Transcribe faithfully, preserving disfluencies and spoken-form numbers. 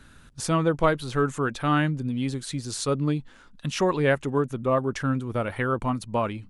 The sound of their pipes is heard for a time, then the music ceases suddenly, and shortly afterward the dog returns without a hair upon its body,